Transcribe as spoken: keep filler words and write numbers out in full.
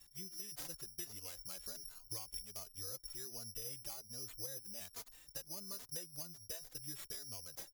You lead such a busy life, my friend, romping about Europe, here one day, God knows where the next, that one must make one's best of your spare moments.